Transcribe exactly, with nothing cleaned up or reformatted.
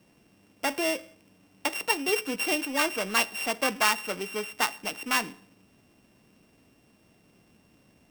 But they expect this to change once the night shuttle bus services starts next month.